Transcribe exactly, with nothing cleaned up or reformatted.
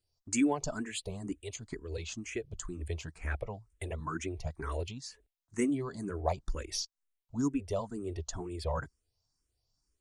Do you want to understand the intricate relationship between venture capital and emerging technologies? Then you're in the right place. We'll be delving into Tony's article.